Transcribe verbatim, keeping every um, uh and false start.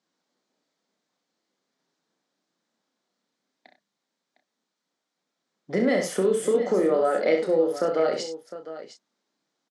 Değil mi? Sulu sulu koyuyorlar. Et olsa da işte